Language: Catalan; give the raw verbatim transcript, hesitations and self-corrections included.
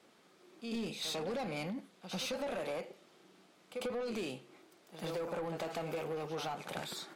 I, segurament, això de raret, què vol dir? Es deu preguntar també algú de vosaltres.